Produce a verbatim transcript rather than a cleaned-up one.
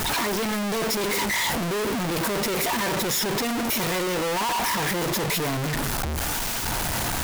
Haien ondotik bi bikotek hartu zuten erreleboa agertokian.